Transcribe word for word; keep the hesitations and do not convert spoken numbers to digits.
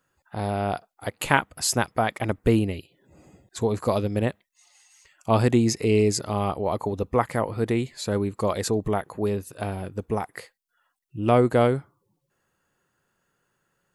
uh, a cap, a snapback, and a beanie. That's what we've got at the minute. Our hoodies is uh, what I call the blackout hoodie. So we've got, it's all black with uh, the black logo.